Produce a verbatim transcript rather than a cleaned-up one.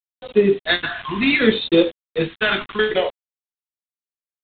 as leadership instead of creating